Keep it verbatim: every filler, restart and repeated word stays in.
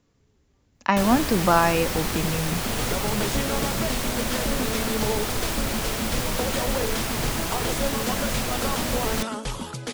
I want to buy opinion.